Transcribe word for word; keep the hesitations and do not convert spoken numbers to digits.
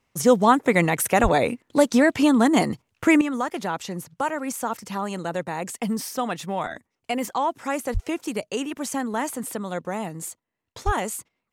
you'll want for your next getaway, like European linen, premium luggage options, buttery soft Italian leather bags, and so much more. And is all priced at fifty to eighty percent less than similar brands. Plus,